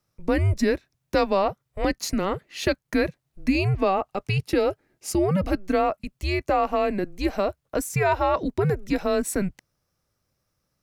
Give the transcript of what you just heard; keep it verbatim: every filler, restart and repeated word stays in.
बञ्जर्, तवा, मच्ना, शक्कर्, देन्वा अपि च सोनभद्रा इत्येताः नद्यः अस्याः उपनद्यः सन्ति।